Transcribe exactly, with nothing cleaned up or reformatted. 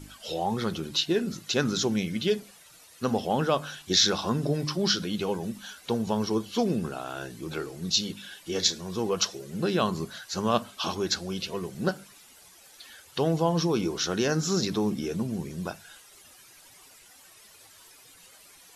皇上就是天子，天子受命于天，那么皇上也是横空出世的一条龙。东方说纵然有点龙气，也只能做个虫的样子，怎么还会成为一条龙呢？东方朔有时连自己都也弄不明白。